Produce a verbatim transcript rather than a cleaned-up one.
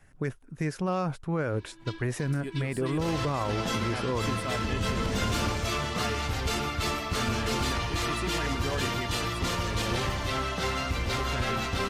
With these last words, the prisoner you, made a low bow to his audience. It seems like a majority of people.